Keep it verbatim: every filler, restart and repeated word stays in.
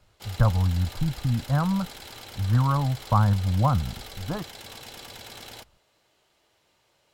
W T T M zero five one. This